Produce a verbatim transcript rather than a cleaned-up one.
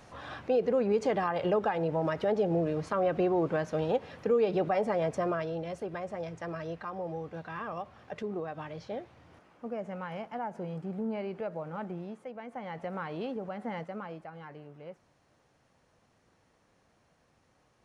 ပြီးသူတို့ရွေးချယ်ထားတဲ့အလုပ်ကိုင်တွေပေါ်မှာကျွမ်းကျင်မှုတွေကိုဆောင်ရွက်ပေးဖို့အတွက်ဆိုရင်သူတို့ရဲ့ရုပ်ပိုင်းဆိုင်ရာကျန်းမာရေးနဲ့စိတ်ပိုင်းဆိုင်ရာကျန်းမာရေးကောင်းမွန်မှုအတွက်ကတော့အထူးလိုအပ်ပါတယ်ရှင်ဟုတ်ကဲ့ဆရာမရဲ့အဲ့ဒါဆိုရင်ဒီလူငယ်တွေအတွက်ပေါ့နော်ဒီစိတ်ပိုင်းဆိုင်ရာကျန်းမာရေးရုပ်ပိုင်းဆိုင်ရာကျန်းမာရေးအကြောင်းအရာလေးတွေလည်း